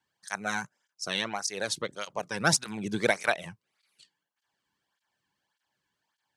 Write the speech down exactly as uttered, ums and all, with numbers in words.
karena saya masih respect ke Partai Nasdem gitu kira-kira ya.